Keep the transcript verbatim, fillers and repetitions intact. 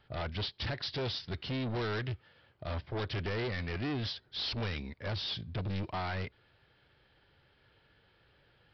Uh, just text us the key word uh, for today, and it is swing, S W I